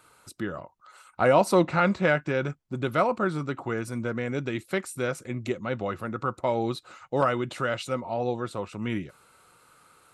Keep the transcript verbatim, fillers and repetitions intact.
Bureau. I also contacted the developers of the quiz and demanded they fix this and get my boyfriend to propose, or I would trash them all over social media.